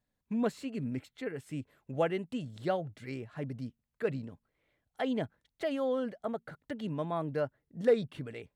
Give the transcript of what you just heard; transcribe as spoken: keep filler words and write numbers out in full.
ꯃꯁꯤꯒꯤ ꯃꯤꯛꯁꯆꯔ ꯑꯁꯤ ꯋꯥꯔꯦꯟꯇꯤ ꯌꯥꯎꯗ꯭ꯔꯦ ꯍꯥꯏꯕꯗꯤ ꯀꯔꯤꯅꯣ? ꯑꯩꯅ ꯆꯌꯣꯜ ꯑꯃꯈꯛꯇꯒꯤ ꯃꯃꯥꯡꯗ ꯂꯩꯈꯤꯕꯅꯦ!